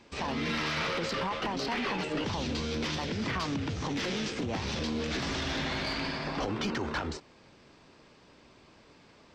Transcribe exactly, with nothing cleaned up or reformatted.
สันโดยเฉพาะแฟชั่นทำสีผมแต่ยิ่งทำผมก็ยิ่งเสียผมที่ถูกทำ